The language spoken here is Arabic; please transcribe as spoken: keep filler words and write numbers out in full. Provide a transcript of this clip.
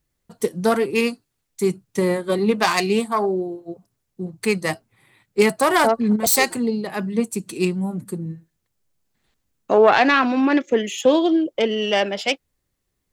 تقدري ايه تتغلبي عليها و... وكده. يا ترى طب المشاكل اللي قابلتك ايه ممكن؟ هو انا عموما في الشغل المشاكل